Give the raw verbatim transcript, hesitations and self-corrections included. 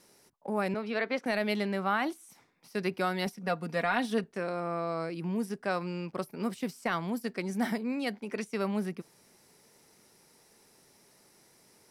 Ой, ну, в европейский, наверно, медленный вальс. Всё-таки он меня всегда будоражит. Э, и музыка, м, просто, ну, вообще вся музыка, не знаю, нет некрасивой музыки.